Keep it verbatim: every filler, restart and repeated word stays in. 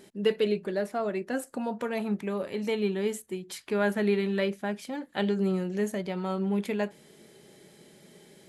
de películas favoritas, como por ejemplo el de Lilo y Stitch que va a salir en live action, a los niños les ha llamado mucho la